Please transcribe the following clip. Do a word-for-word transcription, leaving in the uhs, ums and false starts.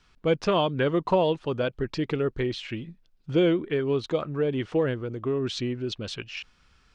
But Tom never called for that particular pastry, though it was gotten ready for him when the girl received his message.